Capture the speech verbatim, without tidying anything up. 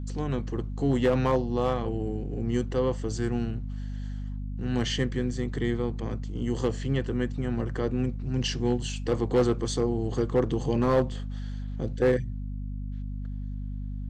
Barcelona, porque com o Yamal lá, o, o miúdo estava a fazer um, uma Champions incrível, pá, e o Rafinha também tinha marcado muito, muitos golos, estava quase a passar o recorde do Ronaldo, até.